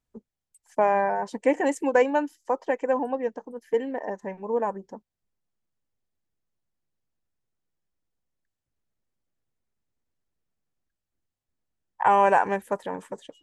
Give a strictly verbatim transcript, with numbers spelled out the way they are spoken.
فعشان كده كان اسمه دايما في فترة كده وهما بينتقدوا الفيلم آه، تيمور والعبيطة. اه لا، من فترة من فترة.